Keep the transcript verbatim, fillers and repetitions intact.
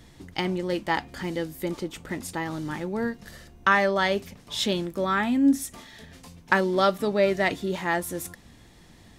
emulate that kind of vintage print style in my work. I like Shane Glines. I love the way that he has this